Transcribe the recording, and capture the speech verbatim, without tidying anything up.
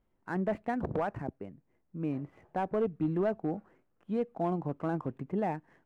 understand what happen means तापर बिलुआ को किए कौन घटना घटी थिला